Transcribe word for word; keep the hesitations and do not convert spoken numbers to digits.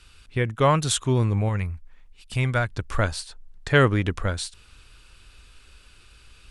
He had gone to school in the morning. He came back depressed, terribly depressed.